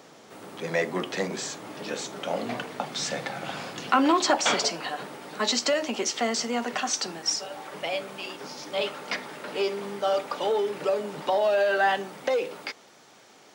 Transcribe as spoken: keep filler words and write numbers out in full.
They make good things. Just don't upset her. I'm not upsetting her. I just don't think it's fair to the other customers. Many snake in the cauldron boil and bake.